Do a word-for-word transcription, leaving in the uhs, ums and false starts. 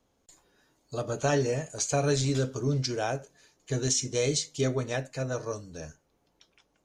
La batalla està regida per un jurat que decideix qui ha guanyat cada ronda.